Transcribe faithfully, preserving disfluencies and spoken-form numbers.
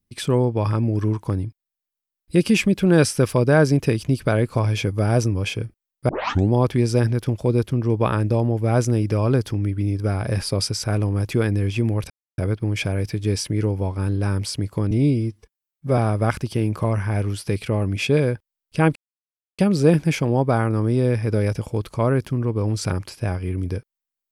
ایکس رو با هم مرور کنیم. یکیش میتونه استفاده از این تکنیک برای کاهش وزن باشه. و شما توی ذهنتون خودتون رو با اندام و وزن ایدئالتون میبینید و احساس سلامتی و انرژی مرتبط به اون شرایط جسمی رو واقعا لمس میکنید و وقتی که این کار هر روز تکرار میشه کم کم ذهن شما برنامه هدایت خودکارتون رو به اون سمت تغییر میده.